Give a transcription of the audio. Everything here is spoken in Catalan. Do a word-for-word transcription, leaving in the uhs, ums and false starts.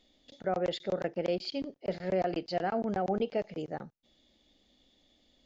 proves que ho requereixin es realitzarà una única crida.